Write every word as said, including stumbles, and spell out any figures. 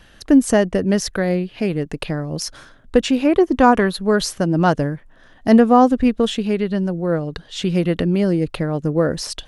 It's been said that Miss Grey hated the Carrolls, but she hated the daughters worse than the mother, and of all the people she hated in the world, she hated Amelia Carroll the worst.